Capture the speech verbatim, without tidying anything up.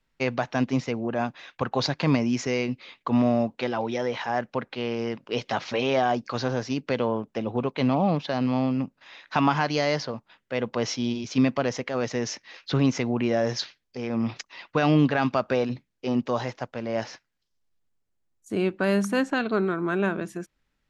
Es bastante insegura por cosas que me dicen, como que la voy a dejar porque está fea y cosas así, pero te lo juro que no, o sea, no, no- jamás haría eso, pero pues sí, sí me parece que a veces sus inseguridades em, juegan un gran papel en todas estas peleas. Sí, pues es algo normal a veces.